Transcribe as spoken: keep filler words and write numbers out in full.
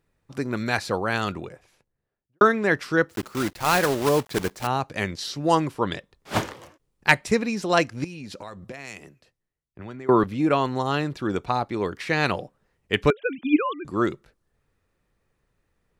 something to mess around with. During their trip, the crew tied a rope to the top and swung from it. Activities like these are banned, and when they were reviewed online through the popular channel, it put some heat on the group.